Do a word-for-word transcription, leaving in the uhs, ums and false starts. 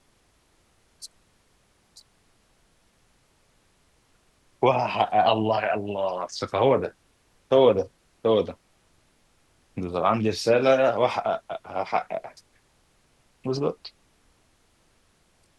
واه الله الله الثقة، هو ده، هو ده، هو ده. بالظبط، عندي رسالة وأحقق، هحققها. بالظبط.